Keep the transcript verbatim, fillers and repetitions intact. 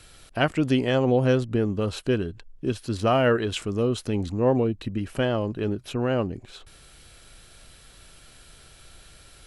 After the animal has been thus fitted, its desire is for those things normally to be found in its surroundings.